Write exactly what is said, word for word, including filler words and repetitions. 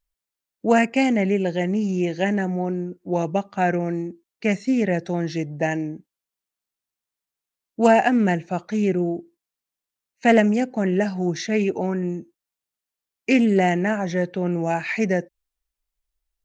وكان للغني غنم وبقر كثيرة جدًا، وأما الفقير فلم يكن له شيء إلا نعجة واحدة